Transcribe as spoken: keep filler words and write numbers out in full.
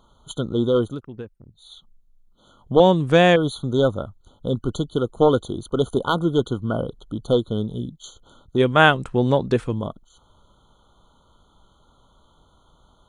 Constantly, there is little difference. One varies from the other in particular qualities, but if the aggregate of merit be taken in each, the amount will not differ much.